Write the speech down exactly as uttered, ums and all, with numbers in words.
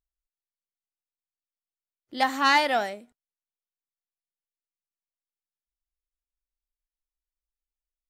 Lahiroi